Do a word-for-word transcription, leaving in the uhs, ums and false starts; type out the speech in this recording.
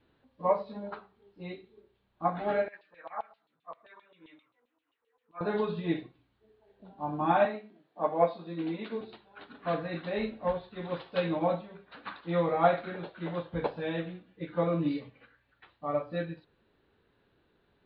próximo e agora será até o inimigo. Mas eu vos digo, amai a vossos inimigos, fazei bem aos que vos têm ódio, e orai pelos que vos perseguem e caluniam, para seres